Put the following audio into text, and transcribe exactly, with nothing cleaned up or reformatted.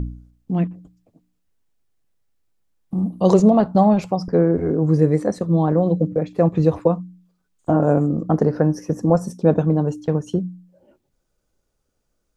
Ouais. Heureusement maintenant, je pense que vous avez ça sûrement à Londres, on peut acheter en plusieurs fois euh, un téléphone. C'est- Moi, c'est ce qui m'a permis d'investir aussi.